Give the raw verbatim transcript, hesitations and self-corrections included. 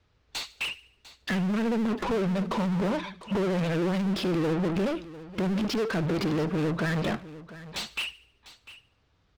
Anyuola mapol ma Congo bolo lweny ki lobogi dong gitye ka bedo i lobo Uganda.